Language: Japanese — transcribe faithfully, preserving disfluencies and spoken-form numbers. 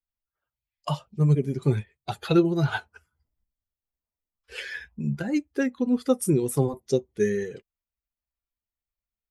あ、名前が出てこない。あ、カルボナーラ。だいたいこのふたつに収まっちゃって。